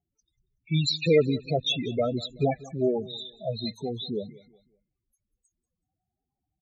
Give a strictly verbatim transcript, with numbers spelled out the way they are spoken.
He's terribly touchy about his black dwarfs, as he calls them.